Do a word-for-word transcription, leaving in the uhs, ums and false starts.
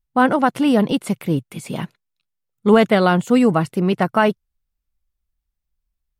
vaan ovat liian itsekriittisiä. Luetellaan sujuvasti, mitä kaikki